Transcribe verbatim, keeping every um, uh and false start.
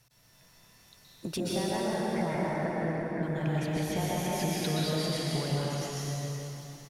Llegaba a la casa con alas pesadas y suntuosas espuelas.